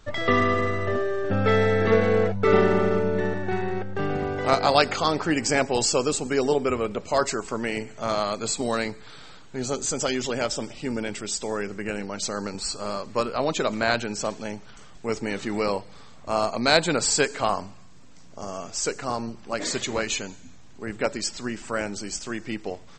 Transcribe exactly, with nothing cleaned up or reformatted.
I like concrete examples, so this will be a little bit of a departure for me uh, this morning, because since I usually have some human interest story at the beginning of my sermons. Uh, but I want you to imagine something with me, if you will. Uh, imagine a sitcom, uh, sitcom-like situation where you've got these three friends, these three people.